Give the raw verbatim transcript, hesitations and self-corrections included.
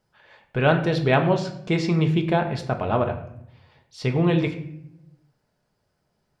Pero antes veamos qué significa esta palabra. Según el diccionario,